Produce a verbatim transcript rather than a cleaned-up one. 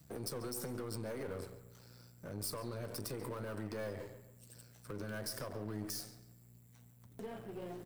until this thing goes negative. And so I'm going to have to take one every day for the next couple weeks. Again.